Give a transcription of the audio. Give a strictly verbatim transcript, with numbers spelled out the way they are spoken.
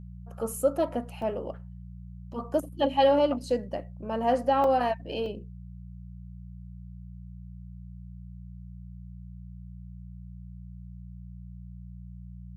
قصتها كانت حلوة. فالقصة الحلوة هي اللي بتشدك، ملهاش دعوة بإيه.